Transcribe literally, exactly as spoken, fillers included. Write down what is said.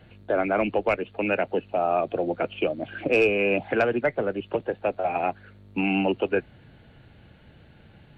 per andare un po' a rispondere a questa provocazione. E la verità è che la risposta è stata molto de-